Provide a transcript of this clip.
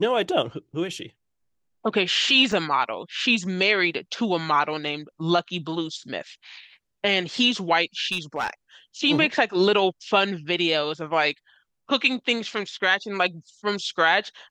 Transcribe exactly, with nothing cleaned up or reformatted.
No, I don't. Who, who is she? Okay, she's a model. She's married to a model named Lucky Bluesmith, and he's white, she's black. She Hmm. makes like little fun videos of like cooking things from scratch and like from scratch.